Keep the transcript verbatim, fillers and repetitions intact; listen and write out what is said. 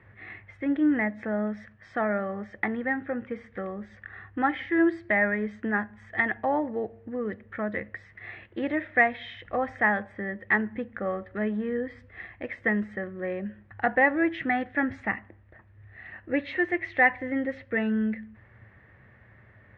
stinging nettles, sorrels, and even from thistles, mushrooms, berries, nuts, and all wood products, either fresh or salted and pickled, were used extensively. A beverage made from sap, which was extracted in the spring,